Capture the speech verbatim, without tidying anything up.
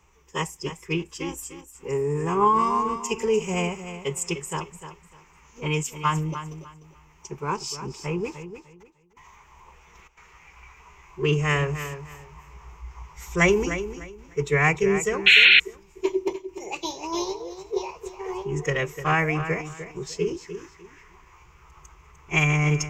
plastic creatures with long tickly hair that sticks up and is fun to brush and play with. We have Flamey, the dragon Zelf. He's got a fiery breath, we'll see. And